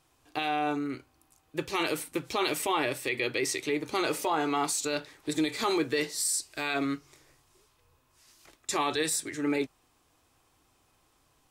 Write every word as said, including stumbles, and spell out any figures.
um, the Planet of the Planet of Fire figure. Basically, the Planet of Fire Master was going to come with this um, TARDIS, which would have made